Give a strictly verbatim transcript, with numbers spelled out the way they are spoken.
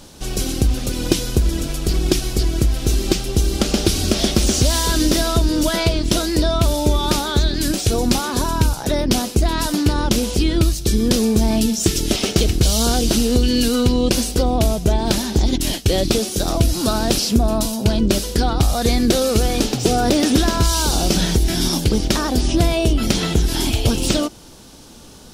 Just so much more when you're caught in the race. What is love without a slave? What's a